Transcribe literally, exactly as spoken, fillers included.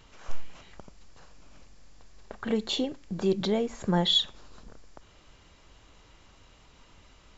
включи диджей смэш